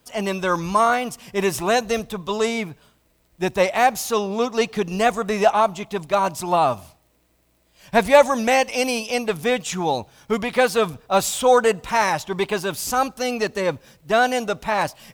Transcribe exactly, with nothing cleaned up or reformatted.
and in their minds, it has led them to believe that they absolutely could never be the object of God's love. Have you ever met any individual who, because of a sordid past or because of something that they have done in the past,